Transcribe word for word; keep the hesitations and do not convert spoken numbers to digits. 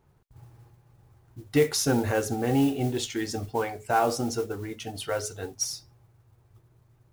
Dixon has many industries employing thousands of the region's residents.